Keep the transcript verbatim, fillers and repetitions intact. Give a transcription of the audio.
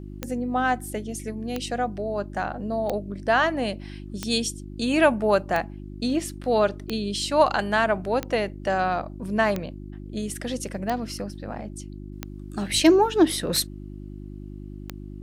заниматься, если у меня еще работа, но у Гульданы есть и работа, и спорт, и еще она работает э, в найме. И скажите, когда вы все успеваете? Вообще можно все успеть.